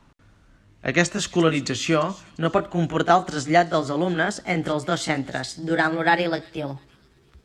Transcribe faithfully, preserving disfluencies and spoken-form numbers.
Aquesta escolarització no pot comportar el trasllat dels alumnes entre els dos centres durant l'horari lectiu.